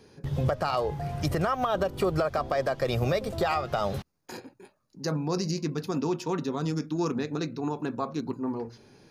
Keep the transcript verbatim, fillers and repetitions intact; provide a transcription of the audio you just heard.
बताओ, इतना मादरचोद लड़का पैदा करी हूँ मैं कि क्या बताऊँ। जब मोदी जी के बचपन दो छोड़ जवानियों के तू और महक मलिक दोनों अपने बाप के घुटनों में हो,